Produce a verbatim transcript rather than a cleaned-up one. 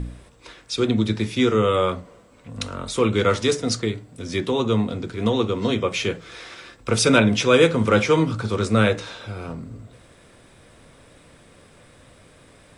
Сегодня будет эфир с Ольгой Рождественской, с диетологом, эндокринологом, ну и вообще профессиональным человеком, врачом, который знает